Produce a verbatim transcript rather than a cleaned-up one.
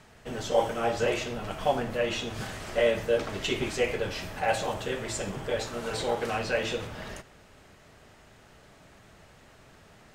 in this organisation, and a commendation uh, that the Chief Executive should pass on to every single person in this organisation.